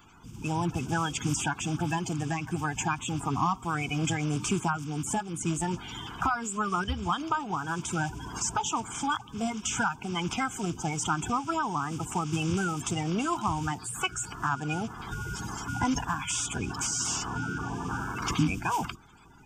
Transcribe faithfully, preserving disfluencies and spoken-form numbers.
The Olympic Village construction prevented the Vancouver attraction from operating during the two thousand seven season. Cars were loaded one by one onto a special flatbed truck and then carefully placed onto a rail line before being moved to their new home at sixth Avenue and Ash Street. There you go.